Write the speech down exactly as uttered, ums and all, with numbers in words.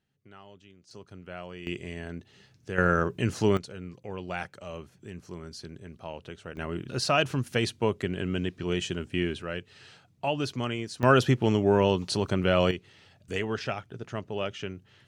acknowledging Silicon Valley and their influence and or lack of influence in, in politics right now. We, aside from Facebook and, and manipulation of views, right? All this money, smartest people in the world, Silicon Valley, they were shocked at the Trump election.